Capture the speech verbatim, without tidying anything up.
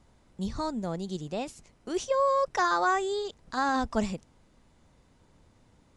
日本のおにぎりです。うひょー、かわいい。あー、これ